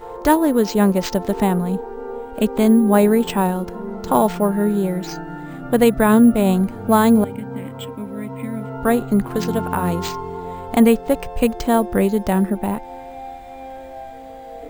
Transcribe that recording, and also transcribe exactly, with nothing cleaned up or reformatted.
Dolly was youngest of the family, a thin, wiry child, tall for her years, with a brown bang lying like a thatch over a pair of bright, inquisitive eyes, and a thick pigtail braided down her back.